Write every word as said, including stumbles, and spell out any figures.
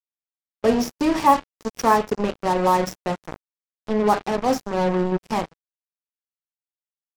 But you still have to try to make their lives better in whatever small way you can.